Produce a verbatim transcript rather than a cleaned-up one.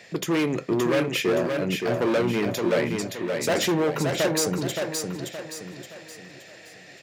Between Laurentia and Apollonian terrain, it's actually more complex than